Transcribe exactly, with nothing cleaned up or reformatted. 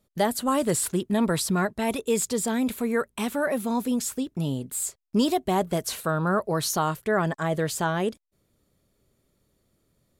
That's why the Sleep Number Smart Bed is designed for your ever-evolving sleep needs. Need a bed that's firmer or softer on either side?